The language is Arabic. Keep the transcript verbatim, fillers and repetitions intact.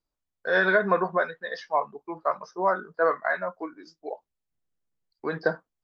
آه، لغايه ما نروح بقى نتناقش مع الدكتور بتاع المشروع اللي متابع معانا كل اسبوع. وانت؟